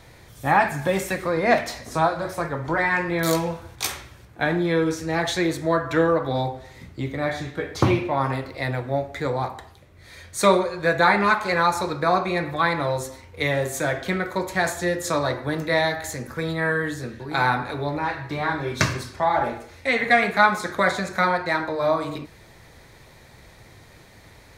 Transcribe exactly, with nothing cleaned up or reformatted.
That's basically it. So it looks like a brand new, unused, and actually is more durable. You can actually put tape on it and it won't peel up. So the Dynoc and also the Bellabien vinyls is uh, chemical tested, so like Windex and cleaners, and um, it will not damage this product. Hey, if you got any comments or questions, comment down below. You can